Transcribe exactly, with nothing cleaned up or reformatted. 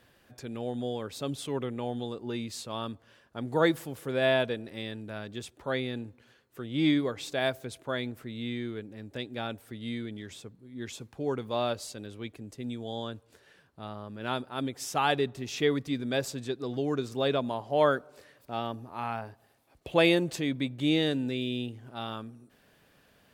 to normal, or some sort of normal at least. So I'm I'm grateful for that, and and uh, just praying for you. Our staff is praying for you, and, and thank God for you and your your support of us, and as we continue on. Um, and I'm I'm excited to share with you the message that the Lord has laid on my heart. Um, I plan to begin the um,